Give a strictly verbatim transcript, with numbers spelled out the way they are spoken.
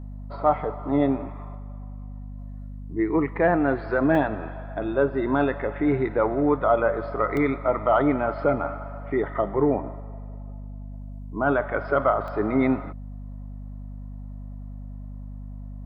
صح اتنين بيقول كان الزمان الذي ملك فيه داود على إسرائيل أربعين سنة في حبرون، ملك سبع سنين